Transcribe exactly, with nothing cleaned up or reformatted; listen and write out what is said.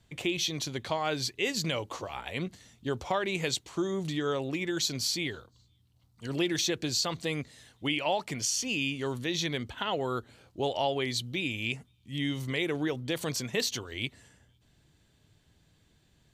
Dedication to the cause is no crime. Your party has proved you're a leader sincere. Your leadership is something we all can see. Your vision and power will always be. You've made a real difference in history.